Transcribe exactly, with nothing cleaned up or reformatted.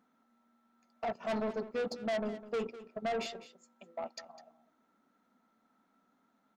I've handled a good many big promotions in my time.